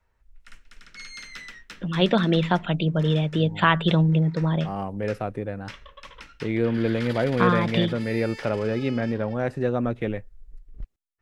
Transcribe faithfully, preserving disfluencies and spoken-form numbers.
तुम्हारी तो हमेशा फटी पड़ी रहती है, हाँ। साथ ही रहूंगी मैं तुम्हारे। हाँ, मेरे साथ ही रहना। एक रूम ले लेंगे भाई, वहीं हाँ रहेंगे, नहीं तो ठीक। मेरी हालत खराब हो जाएगी, मैं नहीं रहूंगा ऐसी जगह में अकेले।